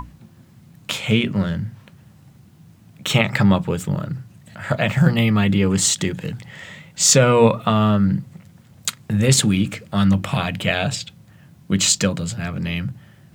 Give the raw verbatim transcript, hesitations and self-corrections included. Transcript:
Caitlin can't come up with one. Her, and her name idea was stupid. So um, this week on the podcast, which still doesn't have a name,